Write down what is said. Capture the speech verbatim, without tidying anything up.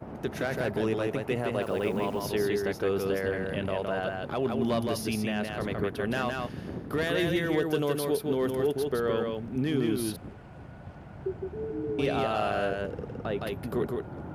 The track, I believe, I think they have like a late model series that goes there and all that. I would love to see NASCAR make a return. Now, granted, here with the North North Wilkesboro news, uh, like